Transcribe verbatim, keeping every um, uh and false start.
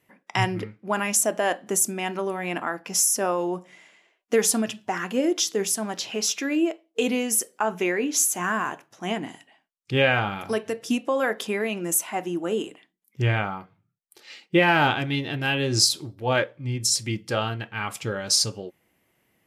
And mm-hmm. when I said that this Mandalorian arc is so, there's so much baggage, there's so much history, it is a very sad planet. Yeah. Like the people are carrying this heavy weight. Yeah. Yeah. I mean, and that is what needs to be done after a civil war.